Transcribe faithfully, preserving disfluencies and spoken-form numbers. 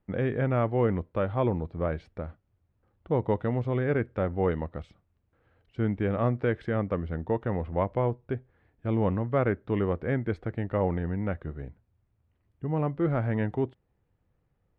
ei enää voinut tai halunnut väistää. Tuo kokemus oli erittäin voimakas. Syntien anteeksi antamisen kokemus vapautti ja luonnon värit tulivat entistäkin kauniimmin näkyviin. Jumalan pyhä hengen kutsu